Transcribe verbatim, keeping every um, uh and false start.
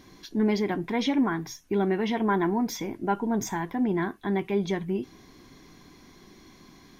Només érem tres germans i la meva germana Montse va començar a caminar en aquell jardí.